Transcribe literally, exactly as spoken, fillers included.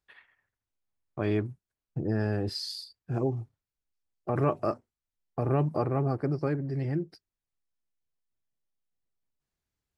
طيب. آه س- أهو. قرب قرب قربها كده، طيب اديني هنت.